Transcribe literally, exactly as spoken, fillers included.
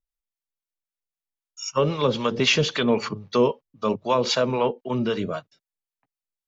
Són les mateixes que en el frontó, del qual sembla un derivat.